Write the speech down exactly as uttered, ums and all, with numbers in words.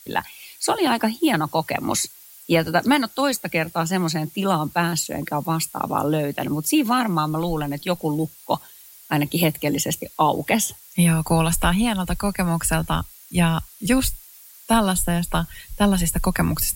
Se oli aika hieno kokemus. Ja tota, mä en ole toista kertaa semmoiseen tilaan päässyt, enkä ole vastaavaa löytänyt, mutta siinä varmaan mä luulen, että joku lukko ainakin hetkellisesti aukesi. Joo, kuulostaa hienolta kokemukselta ja just tällaisista, tällaisista kokemuksista